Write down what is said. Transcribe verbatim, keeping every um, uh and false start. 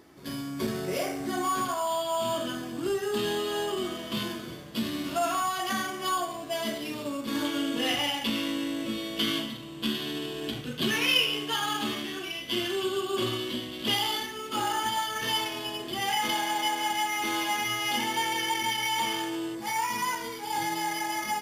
It's the morning blue. Lord, I know that you'll come back. But please don't do you do send more angels.